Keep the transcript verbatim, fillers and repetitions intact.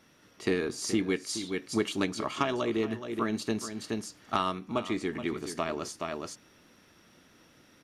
to see which see which, which links are highlighted, for instance. For instance, um, much easier to do with a stylus. Stylus.